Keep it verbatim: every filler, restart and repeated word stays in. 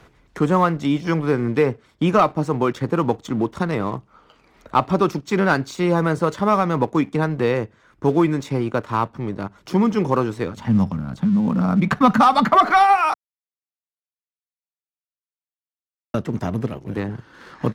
교정한 지 이 주 정도 됐는데 이가 아파서 뭘 제대로 먹질 못하네요. 아파도 죽지는 않지 하면서 참아가며 먹고 있긴 한데 보고 있는 제 이가 다 아픕니다. 주문 좀 걸어주세요. 잘 먹어라 잘 먹어라 미카마카 마카마카. 좀 다르더라고요. 네.